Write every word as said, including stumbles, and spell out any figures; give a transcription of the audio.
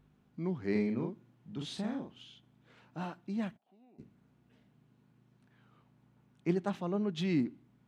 no reino dos céus. Ah, e aqui, ele está falando de